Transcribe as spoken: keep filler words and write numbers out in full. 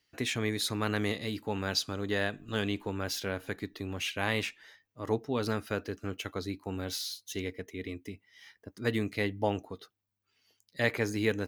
És ami viszont már nem e-commerce, mert ugye nagyon e-commerce-re feküdtünk most rá, és a ropó az nem feltétlenül csak az e-commerce cégeket érinti. Tehát vegyünk egy bankot. Elkezdi hirdetni